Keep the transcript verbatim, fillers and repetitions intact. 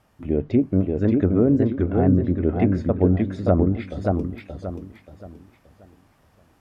Bibliotheken sind gewöhnlich in einem Bibliotheksverbund zusammengeschlossen.